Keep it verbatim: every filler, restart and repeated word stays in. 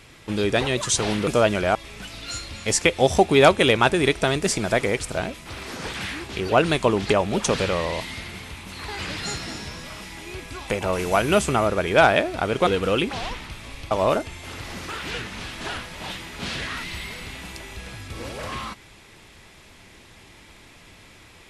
Y daño hecho segundo, todo daño le da. Es que, ojo, cuidado que le mate directamente sin ataque extra, ¿eh? Igual me he columpiado mucho, pero... Pero igual no es una barbaridad, ¿eh? A ver cuál de Broly hago ahora.